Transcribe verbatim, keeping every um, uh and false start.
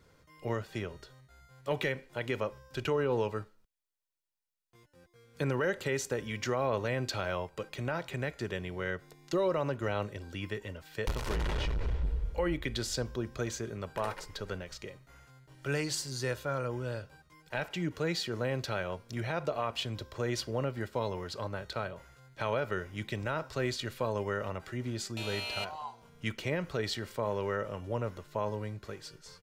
or a field. Okay, I give up. Tutorial over. In the rare case that you draw a land tile but cannot connect it anywhere, throw it on the ground and leave it in a fit of rage. Or you could just simply place it in the box until the next game. Place the follower. After you place your land tile, you have the option to place one of your followers on that tile. However, you cannot place your follower on a previously laid tile. You can place your follower on one of the following places.